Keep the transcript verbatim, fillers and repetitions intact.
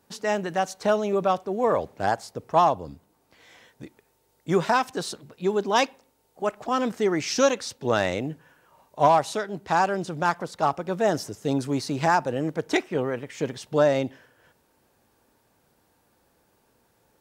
understand that that's telling you about the world. That's the problem. You have to, you would like, what quantum theory should explain are certain patterns of macroscopic events, the things we see happen. And in particular, it should explain